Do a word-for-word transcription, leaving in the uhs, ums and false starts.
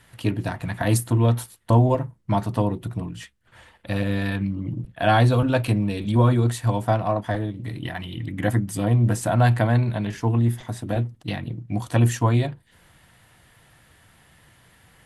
التفكير بتاعك، انك عايز طول الوقت تتطور مع تطور التكنولوجيا. أم، انا عايز اقول لك ان اليو اي يو اكس هو فعلا اقرب حاجه للج- يعني للجرافيك ديزاين، بس انا كمان انا شغلي في حاسبات يعني مختلف شويه.